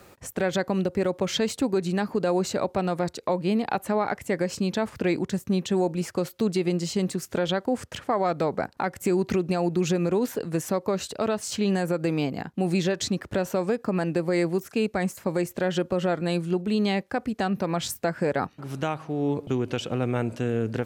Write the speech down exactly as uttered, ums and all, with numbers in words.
Strażakom dopiero po sześciu godzinach udało się opanować ogień, a cała akcja gaśnicza, w której uczestniczyło blisko stu dziewięćdziesięciu strażaków, trwała dobę. Akcję utrudniał duży mróz, wysokość oraz silne zadymienia, mówi rzecznik prasowy Komendy Wojewódzkiej Państwowej Straży Pożarnej w Lublinie, kapitan Tomasz Stachyra. W dachu były też elementy drewniane,